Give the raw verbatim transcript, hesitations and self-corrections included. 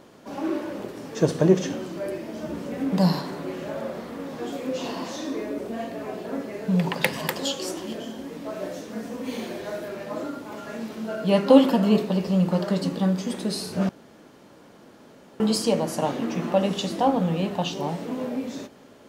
Сейчас полегче? Да. Мокрые ладошки стоят. Я только дверь в поликлинику открыть, я прям чувствую... Села сразу, чуть полегче стало, но я и пошла.